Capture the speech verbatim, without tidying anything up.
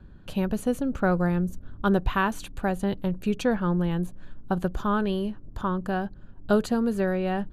campuses and programs on the past, present, and future homelands of the Pawnee, Ponca, Otoe, Missouri,